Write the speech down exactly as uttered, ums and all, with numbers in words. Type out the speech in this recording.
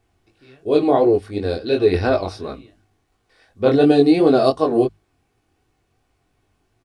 والمعروفين لديها أصلا. برلمانيون أقروا